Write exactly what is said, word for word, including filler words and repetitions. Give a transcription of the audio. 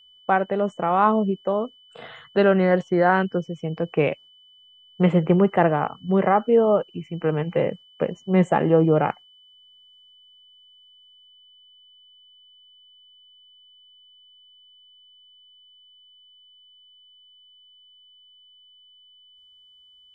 parte de los trabajos y todo de la universidad, entonces siento que me sentí muy cargada, muy rápido y simplemente pues me salió llorar.